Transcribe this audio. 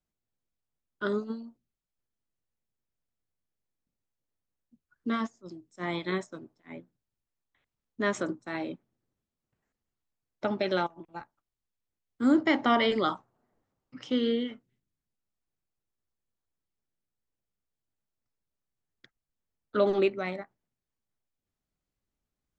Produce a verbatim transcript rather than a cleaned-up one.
เออน่าสนใจน่าสนใจน่าสนใจต้องไปลองละเออแปดตอนเองเหรอโอเคลงลิสต์ไว้ละ